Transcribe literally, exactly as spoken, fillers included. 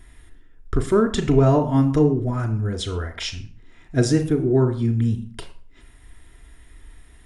Prefer to dwell on the one resurrection, as if it were unique.